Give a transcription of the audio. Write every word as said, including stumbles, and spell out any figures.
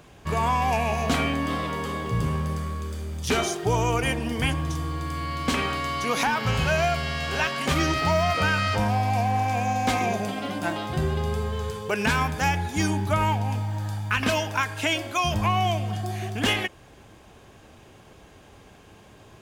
Gone. Just what it meant to have a love like you for my own. But now that you gone, I know I can't go on.